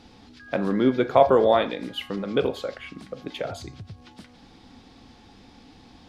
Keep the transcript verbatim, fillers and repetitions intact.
and remove the copper windings from the middle section of the chassis.